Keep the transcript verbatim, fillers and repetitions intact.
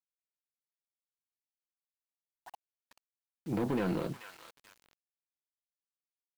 どこにあんの？